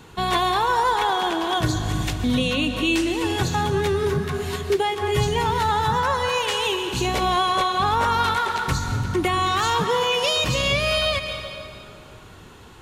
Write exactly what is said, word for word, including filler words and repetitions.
लेकिन हम बदलाए क्या दाग ये